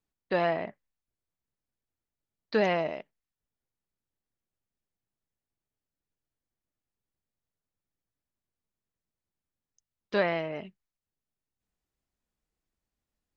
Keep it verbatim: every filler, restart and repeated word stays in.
对对对